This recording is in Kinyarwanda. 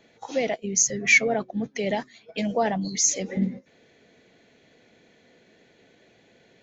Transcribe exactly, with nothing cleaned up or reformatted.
kubera ibisebe bishobora kumutera indwara mu bisebe